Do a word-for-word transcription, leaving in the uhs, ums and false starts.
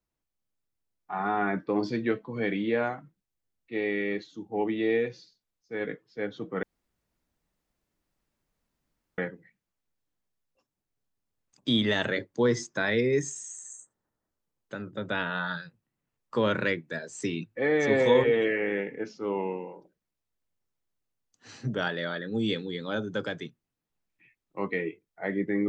Ah, entonces yo escogería que su hobby es ser, ser superhéroe. Y la respuesta es tan, tan, tan correcta, sí. Su hobby. Eh, eso. Vale, vale, muy bien, muy bien. Ahora te toca a ti. Ok, aquí tengo.